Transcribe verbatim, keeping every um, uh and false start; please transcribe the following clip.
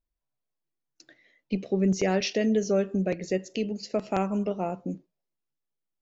Die Provinzialstände sollten bei Gesetzgebungsverfahren beraten.